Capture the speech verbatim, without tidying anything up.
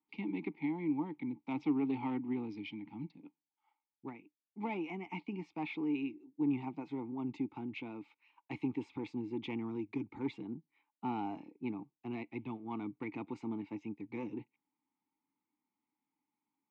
can't make a pairing work. And that's a really hard realization to come to. Right. Right. And I think especially when you have that sort of one two punch of, I think this person is a generally good person, uh, you know, and I, I don't want to break up with someone if I think they're good.